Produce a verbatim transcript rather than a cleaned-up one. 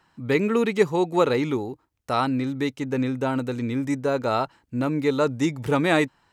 ಬೆಂಗ್ಳೂರಿಗೆ ಹೋಗ್ವ ರೈಲು ತಾನ್ ನಿಲ್ಬೇಕಿದ್ದ ನಿಲ್ದಾಣದಲ್ಲಿ ನಿಲ್ದಿದ್ದಾಗ ನಮ್ಗೆಲ್ಲ ದಿಗ್ಭ್ರಮೆ ಆಯ್ತು.